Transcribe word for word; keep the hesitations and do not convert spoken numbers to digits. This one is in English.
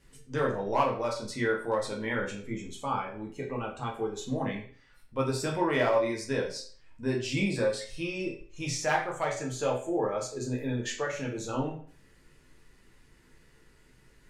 There are a lot of lessons here for us in marriage in Ephesians five. We don't have time for this morning. But the simple reality is this, that Jesus, he, he sacrificed himself for us as an, in an expression of his own